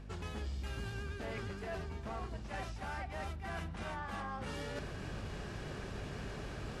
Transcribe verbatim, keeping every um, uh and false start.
Take a tip from the Cheshire Cat.